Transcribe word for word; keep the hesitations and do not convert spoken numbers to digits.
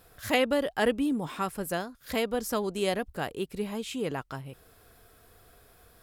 خیبر عربی محافظة خیبر سعودی عرب کا ایک رہائشی علاقہ ہے۔